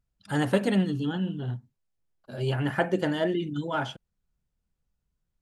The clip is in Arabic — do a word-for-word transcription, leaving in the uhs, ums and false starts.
انا فاكر ان زمان، يعني حد كان قال لي ان هو عشان